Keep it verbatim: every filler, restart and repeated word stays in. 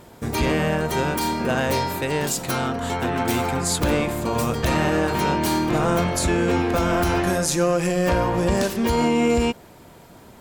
Together life is calm and we can sway forever, palm to palm, 'cause you're here with me.